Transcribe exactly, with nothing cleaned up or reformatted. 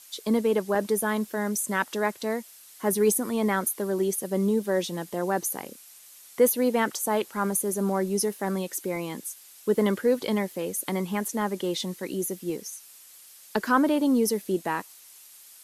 Innovative web design firm SnapDirector has recently announced the release of a new version of their website. This revamped site promises a more user-friendly experience, with an improved interface and enhanced navigation for ease of use. Accommodating user feedback,